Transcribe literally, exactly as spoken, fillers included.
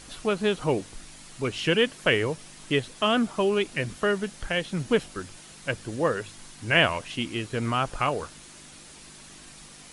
This was his hope, but should it fail, his unholy and fervid passion whispered, at the worst, now she is in my power.